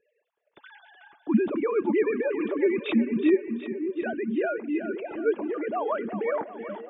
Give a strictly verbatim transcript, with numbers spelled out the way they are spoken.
오늘 성경을 보게 되면 성경의 진지 진지라는 이야기가 성경에 나와 있는데요.